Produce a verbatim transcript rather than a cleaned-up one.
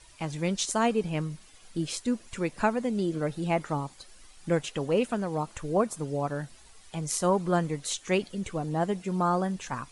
As Wrench sighted him, he stooped to recover the needler he had dropped, lurched away from the rock towards the water, and so blundered straight into another Jumalan trap.